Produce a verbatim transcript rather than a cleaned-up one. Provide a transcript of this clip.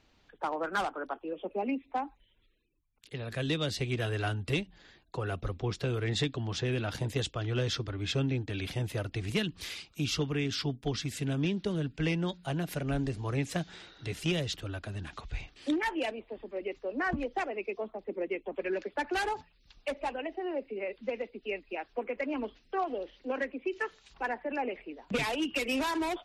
que está gobernada por el Partido Socialista. El alcalde va a seguir adelante con la propuesta de Ourense como sede de la Agencia Española de Supervisión de Inteligencia Artificial. Y sobre su posicionamiento en el Pleno, Ana Fernández Morenza decía esto en la cadena COPE. Nadie ha visto ese proyecto, nadie sabe de qué consta ese proyecto, pero lo que está claro es que adolece de, defic- de deficiencias, porque teníamos todos los requisitos para hacerla elegida. De ahí que digamos